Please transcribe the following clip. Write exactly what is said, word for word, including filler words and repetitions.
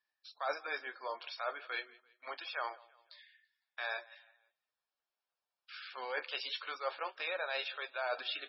quase dois mil quilômetros, sabe? Foi muito chão. É, foi, porque a gente cruzou a fronteira, né? A gente foi da, do Chile